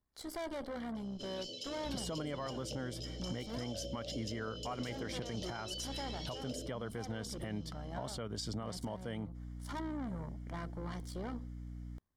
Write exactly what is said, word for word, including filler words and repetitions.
추석에도 하는 게 또 하나. So many of our listeners make things much easier, automate their shipping tasks, help them scale their business, and also, this is not a small thing. 선물이라고 하지요.